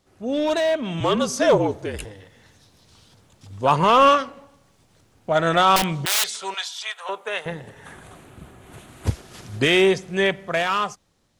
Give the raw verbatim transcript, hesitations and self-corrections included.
पूरे मन से होते हैं वहां परिणाम भी सुनिश्चित होते हैं। देश ने प्रयास